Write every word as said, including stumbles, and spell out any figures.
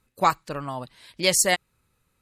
quattro nove. Gli S M